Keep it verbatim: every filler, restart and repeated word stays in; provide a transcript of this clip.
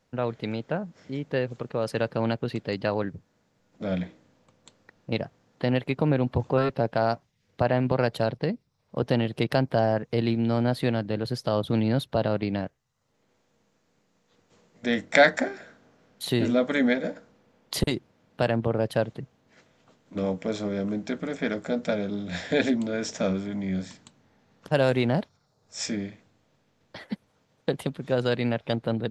la ultimita y te dejo porque voy a hacer acá una cosita y ya vuelvo. Dale. Mira, tener que comer un poco de caca para emborracharte o tener que cantar el himno nacional de los Estados Unidos para orinar. ¿De caca? ¿Es Sí, la primera? sí, para emborracharte. No, pues obviamente prefiero cantar el, el himno de Estados Unidos. ¿Para orinar? Sí. El tiempo que vas a orinar cantando